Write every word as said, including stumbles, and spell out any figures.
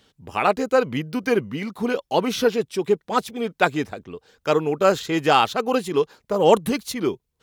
ভাড়াটে তার বিদ্যুতের বিল খুলে অবিশ্বাসের চোখে পাঁচ মিনিট তাকিয়ে থাকল, কারণ ওটা সে যা আশা করেছিল তার অর্ধেক ছিল!